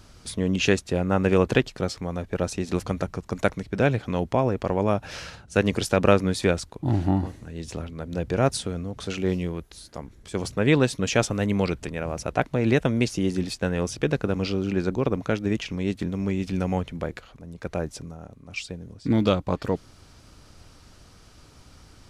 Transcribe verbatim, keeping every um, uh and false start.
с нее несчастье. Она на велотреке, как раз она первый раз ездила в контакт, контактных педалях, она упала и порвала заднюю крестообразную связку. Uh-huh. Вот, она ездила на, на операцию, но, к сожалению, вот там все восстановилось, но сейчас она не может тренироваться. А так мы летом вместе ездили всегда на велосипедах, когда мы жили за городом, каждый вечер мы ездили, но мы ездили на маунтинбайках, она не катается на, на шоссейном велосипеде. Ну да, по тропам.